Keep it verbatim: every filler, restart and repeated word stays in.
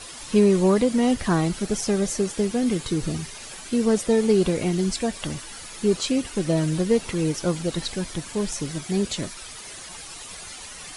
He rewarded mankind for the services they rendered to him. He was their leader and instructor. He achieved for them the victories over the destructive forces of nature.